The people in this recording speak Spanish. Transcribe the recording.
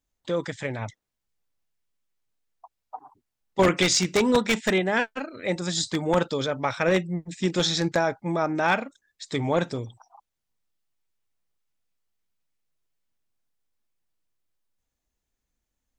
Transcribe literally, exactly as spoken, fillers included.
tengo que frenar. Porque si tengo que frenar, entonces estoy muerto. O sea, bajar de ciento sesenta a andar, estoy muerto.